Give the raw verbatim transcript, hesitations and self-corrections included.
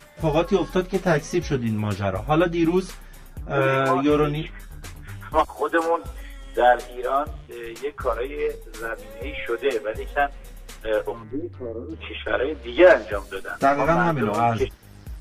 اتفاقاتی افتاد که تکذیب شد این ماجرا. حالا دیروز یورونی ما خودمون در ایران یک کارهای زمینه‌ای شده ولی چند عمده کارا رو کشورهای دیگه انجام دادن. دقیقاً همین رو